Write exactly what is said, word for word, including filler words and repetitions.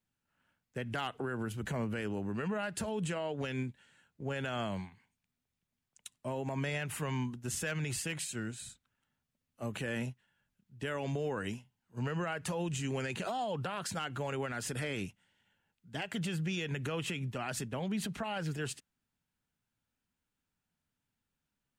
that Doc Rivers become available. Remember I told y'all when, when, um, oh, my man from the seventy-sixers, okay, Daryl Morey. Remember I told you when they, oh, Doc's not going anywhere. And I said, hey, that could just be a negotiating. I said, don't be surprised if there's